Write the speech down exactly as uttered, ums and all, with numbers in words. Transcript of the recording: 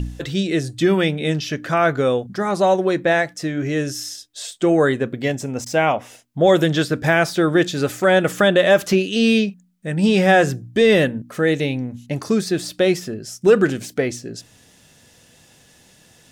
What he is doing in Chicago draws all the way back to his story that begins in the South. More than just a pastor, Rich is a friend, a friend of F T E, and he has been creating inclusive spaces, liberative spaces.